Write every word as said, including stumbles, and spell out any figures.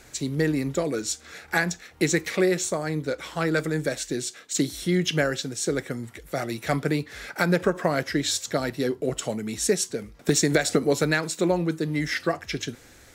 million dollars, and is a clear sign that high-level investors see huge merit in the Silicon Valley company and their proprietary Skydio autonomy system. This investment was announced along with the new structure to